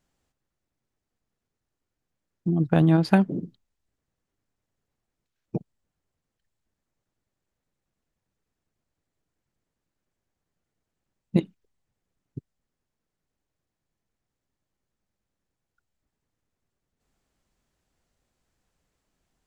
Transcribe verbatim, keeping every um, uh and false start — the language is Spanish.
Montañosa. Sí.